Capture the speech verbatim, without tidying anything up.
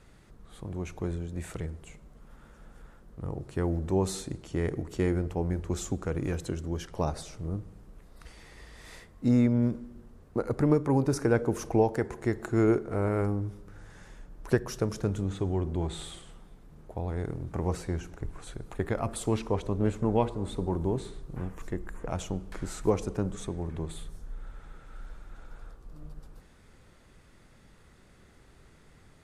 São duas coisas diferentes. Não é? O que é o doce e que é, o que é eventualmente o açúcar, e estas duas classes. Não é? E a primeira pergunta, se calhar, que eu vos coloco é porque é que, uh, porque é que gostamos tanto do sabor doce? Qual é, para vocês, porque é que, você, porque é que há pessoas que gostam, mesmo que não gostam do sabor doce, não é? Porque é que acham que se gosta tanto do sabor doce?